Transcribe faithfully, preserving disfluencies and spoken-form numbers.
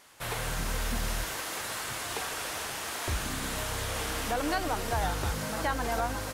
Dalam kan bang? Enggak ya? Masih aman ya bang?